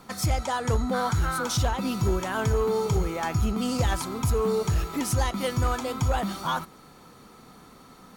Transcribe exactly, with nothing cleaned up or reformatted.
Said that no more, so shawty go down low. Yeah, give me a sunto. Feels like an on the ground.